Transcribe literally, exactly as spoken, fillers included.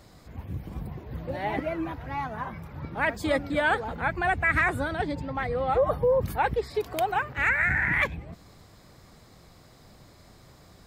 Ó a tia aqui, ó. Olha como ela tá arrasando a gente no maiô, ó. Ó que chicona, ó. Ai!